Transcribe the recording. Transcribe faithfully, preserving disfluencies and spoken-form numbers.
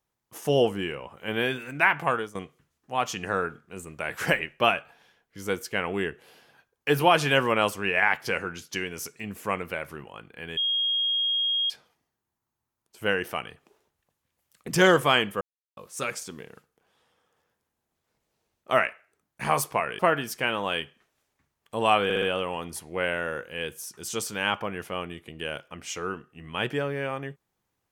full view. And, it, and that part isn't, watching her isn't that great, but because that's kind of weird. It's watching everyone else react to her just doing this in front of everyone. And it, it's very funny. Terrifying for her. Sucks to mirror. All right. House Party. Party's kind of like a lot of the other ones where it's it's just an app on your phone you can get. I'm sure you might be able to get on your